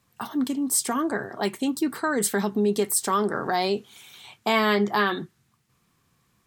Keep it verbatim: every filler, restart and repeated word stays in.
oh, I'm getting stronger. Like, thank you, courage, for helping me get stronger, right? And um,